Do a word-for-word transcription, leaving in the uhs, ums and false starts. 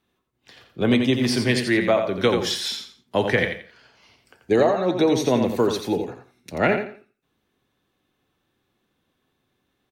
Let me give you some history about the ghosts. Okay. There are no ghosts on the first floor. All right?